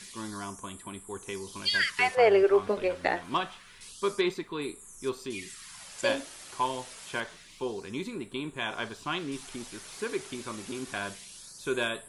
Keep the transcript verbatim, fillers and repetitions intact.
going around playing twenty-four tables when I've had spare time. Del grupo que está. Much, but basically you'll see bet, call, check, fold, and using the gamepad, I've assigned these keys to specific keys on the gamepad so that